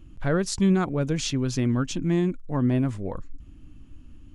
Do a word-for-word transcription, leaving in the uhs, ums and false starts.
Pirates knew not whether she was a merchantman or man of war.